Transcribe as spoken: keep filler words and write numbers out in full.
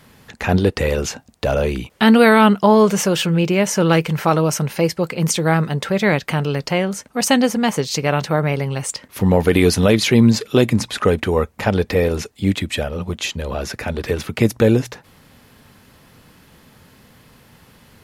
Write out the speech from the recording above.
candlelit tales dot I E. And we're on all the social media, so like and follow us on Facebook, Instagram and Twitter at Candlelit Tales, or send us a message to get onto our mailing list. For more videos and live streams, like and subscribe to our Candlelit Tales YouTube channel, which now has a Candlelit Tales for Kids playlist.